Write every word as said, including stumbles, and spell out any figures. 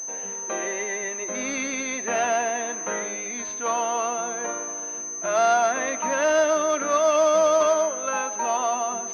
In eat and be stored, I count all as lost.